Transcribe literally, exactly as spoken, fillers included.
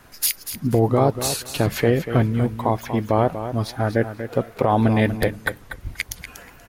Bogart's Cafe, a new coffee bar, was added to the promenade deck.